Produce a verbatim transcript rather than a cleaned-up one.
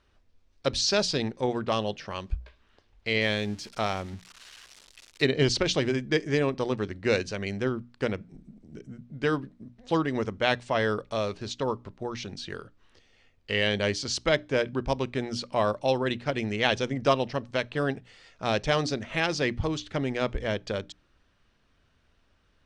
obsessing over Donald Trump, and um, it, especially if they, they don't deliver the goods. I mean, they're going to they're flirting with a backfire of historic proportions here. And I suspect that Republicans are already cutting the ads. I think Donald Trump, in fact, Karen uh, Townsend has a post coming up at uh,